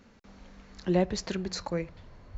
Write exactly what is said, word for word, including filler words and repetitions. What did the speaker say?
ляпис трубецкой